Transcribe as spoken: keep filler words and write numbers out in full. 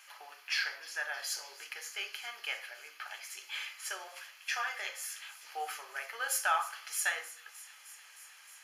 or trims that are sold, because they can get very pricey. So try this. Go for regular stock. Decide